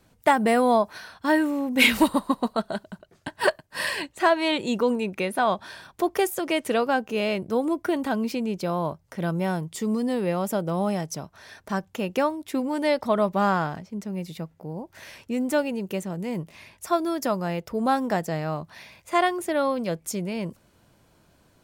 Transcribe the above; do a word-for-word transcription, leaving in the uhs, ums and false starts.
맵다, 매워. 아유, 매워. 삼일이공님께서 포켓 속에 들어가기엔 너무 큰 당신이죠. 그러면 주문을 외워서 넣어야죠. 박혜경 주문을 걸어봐 신청해 주셨고, 윤정희님께서는 선우정아의 도망가자요. 사랑스러운 여친은